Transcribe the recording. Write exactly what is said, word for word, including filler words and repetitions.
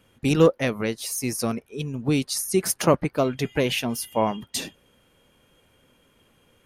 below-average season in which six tropical depressions formed.